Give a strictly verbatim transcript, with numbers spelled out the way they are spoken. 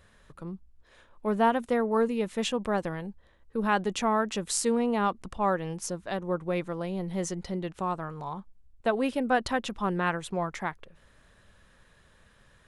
or that of their worthy official brethren, who had the charge of suing out the pardons of Edward Waverley and his intended father-in-law, that we can but touch upon matters more attractive.